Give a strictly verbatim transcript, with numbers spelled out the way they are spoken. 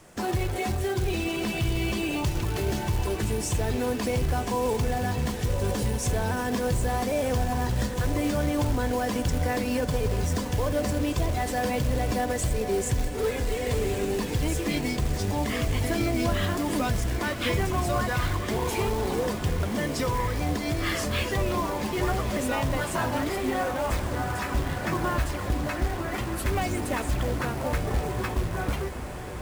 No take up home, lala. Don't you stand no sare, lala. I'm the only woman worthy to carry your babies. Hold up to me tight as I ride you like a Mercedes. I don't know what happened. I don't know what happened. I'm enjoying this. I don't know. You know the man that's having me. Come on. Come on, you tap.